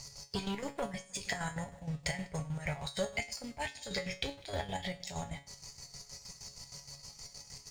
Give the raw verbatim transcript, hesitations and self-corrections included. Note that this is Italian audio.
Il lupo messicano, un tempo numeroso, è scomparso del tutto dalla regione.